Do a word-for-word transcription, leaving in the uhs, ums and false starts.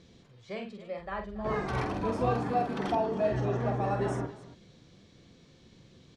Gente de verdade morre. Pessoal, estou aqui com o Paulo Betti hoje para falar desse